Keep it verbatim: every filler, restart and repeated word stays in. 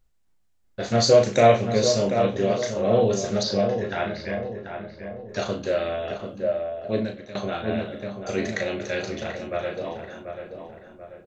ففي نفس الوقت تعرف القصة وتقضي وقت فراغ، بس في نفس الوقت تتعلم فاهم، تاخد تاخد ودنك بتاخد على طريقة الكلام بتاعتهم، بتاعت البلد أو